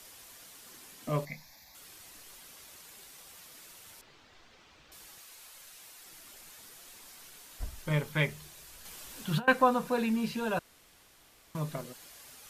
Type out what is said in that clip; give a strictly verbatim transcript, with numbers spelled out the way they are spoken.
Ok. Perfecto. ¿Tú sabes cuándo fue el inicio de la... No, tarde.